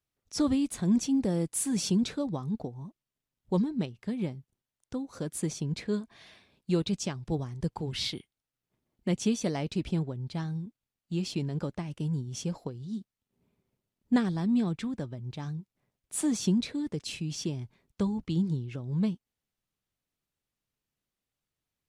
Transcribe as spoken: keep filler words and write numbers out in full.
作为曾经的自行车王国，我们每个人都和自行车有着讲不完的故事。那接下来这篇文章也许能够带给你一些回忆。纳兰妙珠的文章，自行车的曲线都比你柔媚。